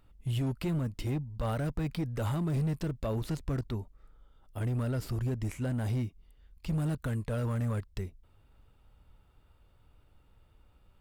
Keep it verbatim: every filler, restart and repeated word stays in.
यू.के.मध्ये बारापैकी दहा महिने तर पाऊसच पडतो आणि मला सूर्य दिसला नाही की मला कंटाळवाणे वाटते.